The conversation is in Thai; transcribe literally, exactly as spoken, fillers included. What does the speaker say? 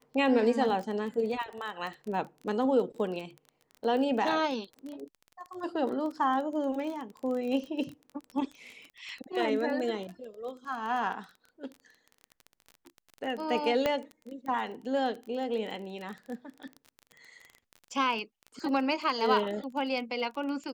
งานอืแบบนี้สำหรับฉันมนะคือยากมากนะแบบมันต้องคุยกับคนไงแล้วนี่แบใช่ บถ้าต้องไปคุยกับลูกค้าก็คือไม่อยากคุย เหนื่อยเหมือนกันมันเหนื่อยคุยกับลูกค้าอะแต่เอแต่แกเลืออกวิชาเลือกเลือกเรียนอันนี้นะ ใช่คือมันไม่ทันเแล้วอะคือออพอเรียนไปแล้วก็รู้สึก